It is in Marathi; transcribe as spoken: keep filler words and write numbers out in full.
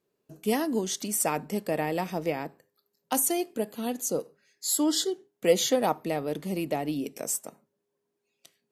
सगळ्या गोष्टी साध्य करायला हव्यात असं एक प्रकारचं सोशल प्रेशर आपल्यावर घरीदारी येत असतं.